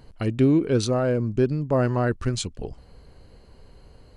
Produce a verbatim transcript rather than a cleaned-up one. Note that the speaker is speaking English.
I do as I am bidden by my principal.